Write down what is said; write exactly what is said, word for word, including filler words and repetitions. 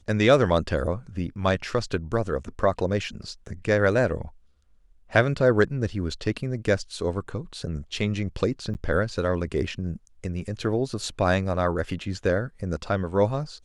and the other Montero, the my trusted brother of the proclamations, the guerrillero. Haven't I written that he was taking the guests' overcoats and changing plates in Paris at our legation in the intervals of spying on our refugees there in the time of Rojas?